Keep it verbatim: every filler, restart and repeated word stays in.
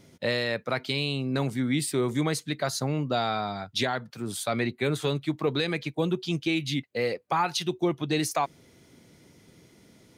É, para quem não viu isso, eu vi uma explicação da, de árbitros americanos falando que o problema é que quando o Kincaid, é, parte do corpo dele está